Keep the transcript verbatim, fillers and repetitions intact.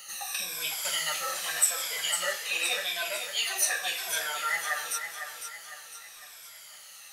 Can we put a number when it's a big number? Can we put a number? You can certainly put a number in there.